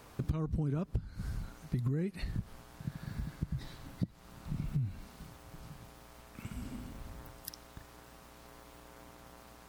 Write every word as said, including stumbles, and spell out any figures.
the PowerPoint up. That'd be great.